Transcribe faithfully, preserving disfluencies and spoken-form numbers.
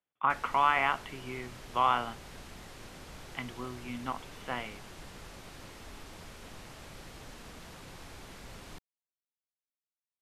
I cry out to you, violence, and will you not save?